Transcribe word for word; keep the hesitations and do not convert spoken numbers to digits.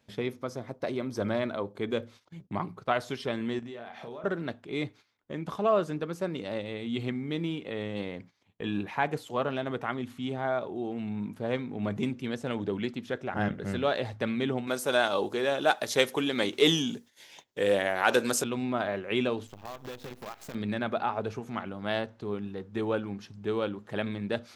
شايف مثلًا حتى أيام زمان أو كده مع انقطاع السوشيال ميديا، حوار إنك إيه، أنت خلاص أنت مثلًا آآ يهمني آآ الحاجة الصغيرة اللي أنا باتعامل فيها وم فاهم، ومدينتي مثلًا ودولتي بشكل عام، إمم، بس اللي إمم. هو اهتم لهم مثلًا أو كده لأ، شايف كل ما يقل آآ عدد مثلًا اللي هم العيلة والصحاب، ده شايفه أحسن من إن أنا بقى أقعد أشوف معلومات والدول ومش الدول والكلام من ده.